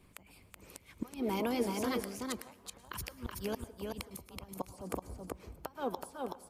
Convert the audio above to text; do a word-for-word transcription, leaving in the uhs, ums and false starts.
Moje jméno je Zuzana. A v tomhle díle se díle povídám o sobě. Pavel Vosel